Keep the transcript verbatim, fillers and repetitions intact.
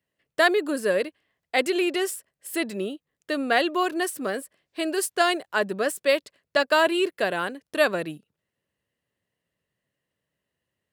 تمہِ گُزٲرۍ ایڈیلیڈس، سڈنی تہٕ میلبورنس منٛز ہندوستٲنۍ ادبس پٮ۪ٹھ تقاریر کران ترٛےٚ ؤری۔